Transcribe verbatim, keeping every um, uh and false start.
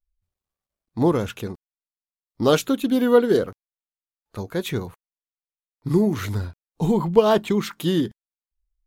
Мурашкин. На что тебе револьвер? Толкачев. Нужно. Ох, батюшки!